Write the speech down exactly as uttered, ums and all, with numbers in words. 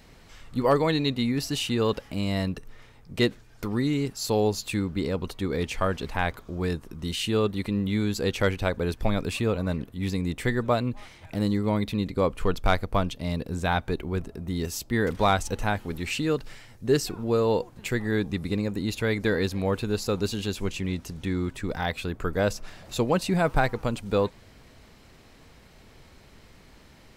You are going to need to use the shield and get three souls to be able to do a charge attack with the shield. You can use a charge attack by just pulling out the shield and then using the trigger button, and then you're going to need to go up towards Pack-a-Punch and zap it with the Spirit Blast attack with your shield. This will trigger the beginning of the Easter egg. There is more to this, so this is just what you need to do to actually progress. So once you have Pack-a-Punch built,